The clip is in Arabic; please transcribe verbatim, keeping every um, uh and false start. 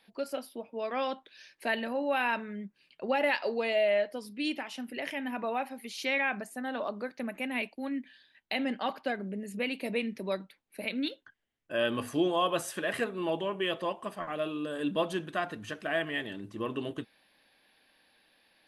قصص وحوارات، فاللي هو م، ورق وتظبيط، عشان في الاخر انا هبقى واقفة في الشارع، بس انا لو اجرت مكان هيكون امن اكتر بالنسبة لي كبنت برضو، فاهمني؟ آه، مفهوم. اه بس في الاخر الموضوع بيتوقف على ال- البادجت بتاعتك بشكل عام. يعني, يعني انت برضو ممكن